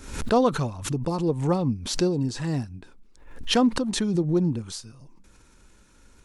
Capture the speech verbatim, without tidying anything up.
Dólokhov, the bottle of rum still in his hand, jumped onto the windowsill.